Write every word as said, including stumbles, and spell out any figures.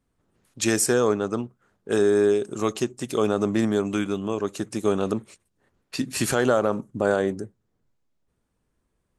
C S oynadım. Ee, Rocket League oynadım. Bilmiyorum duydun mu? Rocket League oynadım. Fi- FIFA ile aram bayağı iyiydi.